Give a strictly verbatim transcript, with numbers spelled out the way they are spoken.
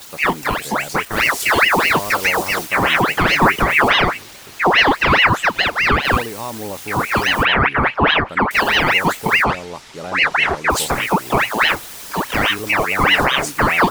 Oli aamulla suorittiin mutta nyt oli korkealla ja lämpötila oli kohtuullinen. Ilman lämmöllä